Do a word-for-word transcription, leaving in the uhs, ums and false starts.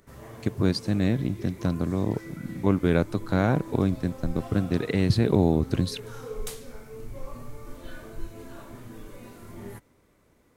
que puedes tener intentándolo volver a tocar o intentando aprender ese o otro instrumento.